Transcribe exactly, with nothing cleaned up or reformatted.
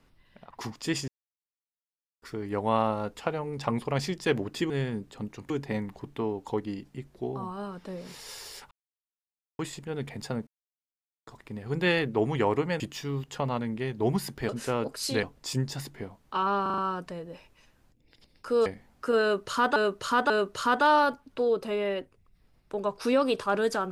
국제 시 그 영화 촬영 장소랑 실제 모티브는 전 좀 된 곳도 거기 있고 아, 네. 보시면은 괜찮을 것 같긴 해요. 근데 너무 여름에 비추천하는 게 너무 습해요. 진짜 혹시 네, 진짜 습해요. 아, 네네. 그, 네. 그 바다, 바다, 바다도 되게 뭔가 구역이 다르잖아.